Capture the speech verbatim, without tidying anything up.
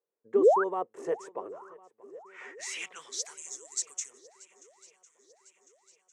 Doslova předspaná. Z jednoho z talířů vyskočil